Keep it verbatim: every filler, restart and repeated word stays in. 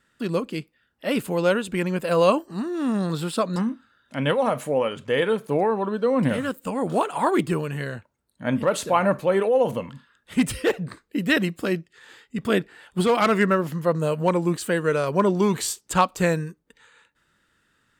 Loki. Hey, four letters beginning with L O. Mmm, is there something? Mm-hmm. And they will have four letters. Data, Thor, what are we doing here? Data, Thor, what are we doing here? And Brett Spiner played all of them. He did. He did. He played, he played, so I don't know if you remember from, from the, one of Luke's favorite, uh, one of Luke's top ten